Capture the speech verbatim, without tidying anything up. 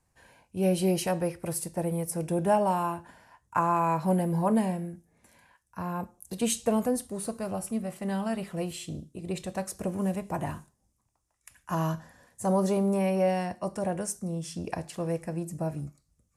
Ježiš, abych prostě tady něco dodala a honem honem. A totiž tenhle ten způsob je vlastně ve finále rychlejší, i když to tak zprvu nevypadá. A samozřejmě je o to radostnější a člověka víc baví.